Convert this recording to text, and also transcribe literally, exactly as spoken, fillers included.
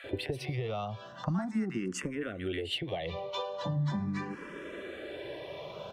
ဖြတ်ချိခဲ့တာအမိုက်ပြည့်တွေချင်းခဲ့တာမျိုးလည်းရှိပါတယ်